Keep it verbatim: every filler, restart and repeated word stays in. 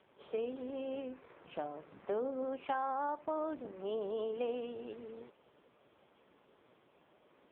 সেই শব্দ সাপর মিলে